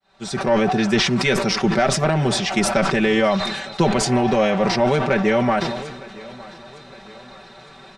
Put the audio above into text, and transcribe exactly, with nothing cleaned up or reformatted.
Susikrovė trisdešimties taškų persvarą, mūsiškiai stabtelėjo. Tuo pasinaudoję varžovai pradėjo mažinti.